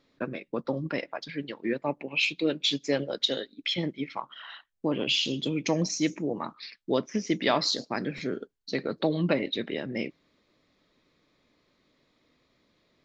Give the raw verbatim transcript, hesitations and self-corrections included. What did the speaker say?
的美国东北吧，就是纽约到波士顿之间的这一片地方，或者是就是中西部嘛。我自己比较喜欢就是这个东北这边美